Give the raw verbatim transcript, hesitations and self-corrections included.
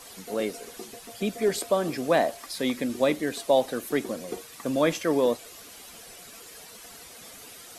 blazes. Keep your sponge wet so you can wipe your spalter frequently. The moisture will